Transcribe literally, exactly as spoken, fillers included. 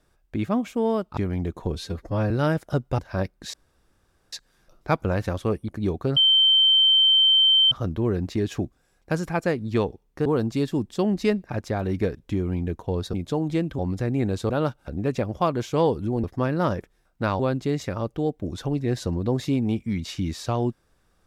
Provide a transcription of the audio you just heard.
比方说 During the course of my life about hacks， 他本来想说有跟很多人接触，但是他在有跟多人接触中间他加了一个 During the course， 你中间我们在念的时候，当然你在讲话的时候，如果 of my life， 那突然间想要多补充一点什么东西，你语气稍